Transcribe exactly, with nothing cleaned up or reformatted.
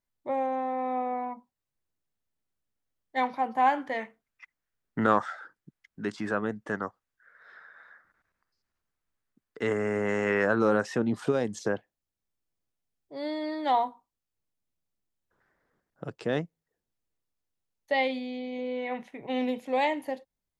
Uh, è un cantante? No, decisamente no. E allora, sei un influencer? Mm, no. Ok. Sei un, fi- un influencer?